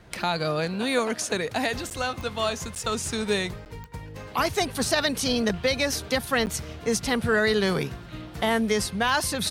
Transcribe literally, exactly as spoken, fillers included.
Chicago and New York City. I just love the voice. It's so soothing. I think for seventeen, the biggest difference is Temporary Louie and this massive